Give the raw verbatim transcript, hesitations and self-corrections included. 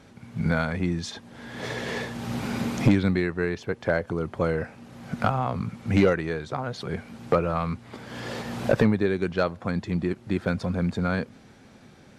Uh, he's he's going to be a very spectacular player. Um, he already is, honestly. But um, I think we did a good job of playing team de defense on him tonight.